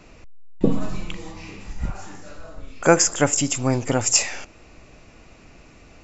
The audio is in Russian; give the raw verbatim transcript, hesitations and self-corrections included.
как скрафтить в майнкрафте